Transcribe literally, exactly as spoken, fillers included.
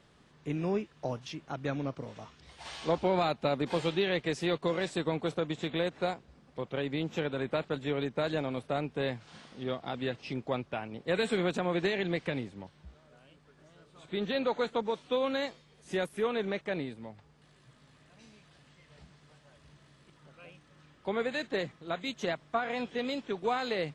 E noi oggi abbiamo una prova. L'ho provata, vi posso dire che se io corressi con questa bicicletta potrei vincere dalle tappe al Giro d'Italia nonostante io abbia cinquanta anni. E adesso vi facciamo vedere il meccanismo. Spingendo questo bottone si aziona il meccanismo. Come vedete la bici è apparentemente uguale